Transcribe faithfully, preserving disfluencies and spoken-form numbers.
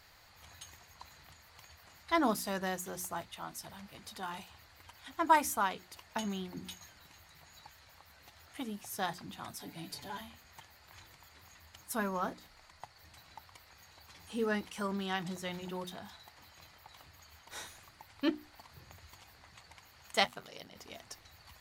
And also there's a slight chance that I'm going to die. And by slight, I mean pretty certain chance I'm going to die. Sorry, what? He won't kill me, I'm his only daughter. Definitely an idiot.